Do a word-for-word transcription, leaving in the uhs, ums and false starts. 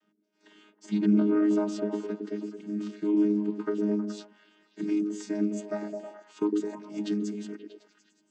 The another is also reflected in fueling the presence, in the sense that folks and agencies are